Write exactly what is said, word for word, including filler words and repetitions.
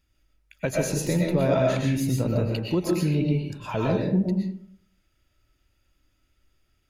Als Assistent war er anschließend an der Geburtsklinik Halle und